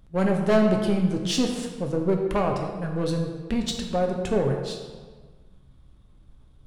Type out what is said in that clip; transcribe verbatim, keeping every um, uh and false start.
One of them became the chief of the Whig party and was impeached by the Tories.